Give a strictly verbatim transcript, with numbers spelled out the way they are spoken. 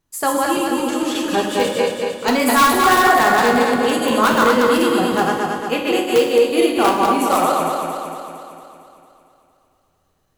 સૌથી ઊંચું શિખર છે અને સાપુતારા રાજ્યનું એકમાત્ર ગિરિમથક એટલે કે ગિરિટોપ રિસોર્ટ.